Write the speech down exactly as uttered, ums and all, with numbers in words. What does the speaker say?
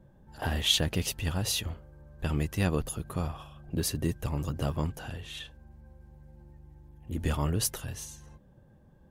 À chaque expiration, permettez à votre corps de se détendre davantage, libérant le stress